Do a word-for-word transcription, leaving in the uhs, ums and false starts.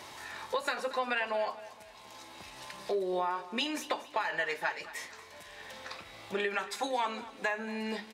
Och sen så kommer den att och min stoppar när det är färdigt. Volymna tvåan, den